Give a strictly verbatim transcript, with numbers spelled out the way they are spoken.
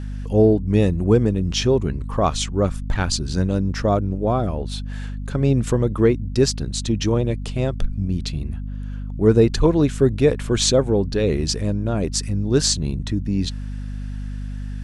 Old men, women, and children cross rough passes and untrodden wilds, coming from a great distance to join a camp meeting, where they totally forget for several days and nights in listening to these